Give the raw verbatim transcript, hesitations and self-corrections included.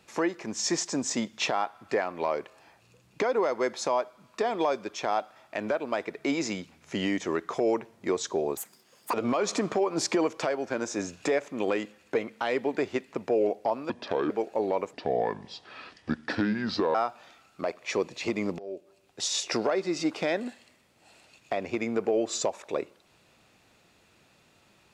free consistency chart download. Go to our website, download the chart, and that'll make it easy for you to record your scores. The most important skill of table tennis is definitely being able to hit the ball on the table a lot of times. The keys are making sure that you're hitting the ball as straight as you can and hitting the ball softly.